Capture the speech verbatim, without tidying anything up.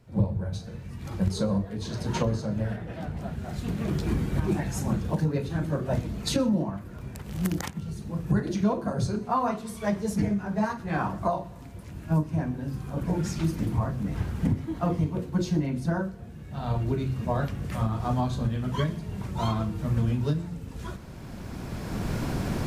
well rested. And so it's just a choice I made. Excellent. Okay, we have time for like two more. Just, where did you go, Carson? Oh, I just I just came. I'm back now. Oh. Okay, I'm gonna. Oh, excuse me. Pardon me. Okay, what, what's your name, sir? Uh, Woody Clark. Uh, I'm also an immigrant um, from New England.